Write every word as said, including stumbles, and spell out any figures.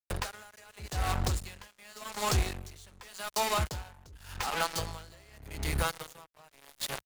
la realidad, pues tiene miedo a morir y se empieza a cobardar, hablando mal de ella, criticando su apariencia.